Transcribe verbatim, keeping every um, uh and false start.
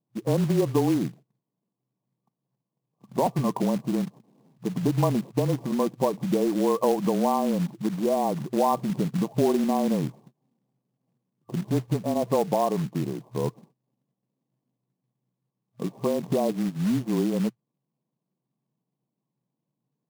the envy of the league. It's also no coincidence that the big money spenders for the most part today were, oh, the Lions, the Jags, Washington, the forty-niners. Consistent N F L bottom feeders, folks. Those franchises usually, and